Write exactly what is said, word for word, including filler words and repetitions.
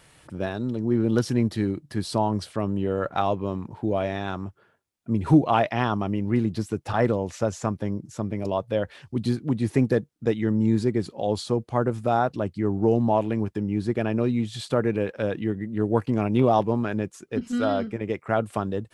then. Like we've been listening to to songs from your album Who I Am. I mean, Who I Am. I mean, really, just the title says something something a lot there. Would you would you think that that your music is also part of that? Like you're role modeling with the music. And I know you just started a, a you're you're working on a new album, and it's it's mm-hmm. uh, going to get crowdfunded.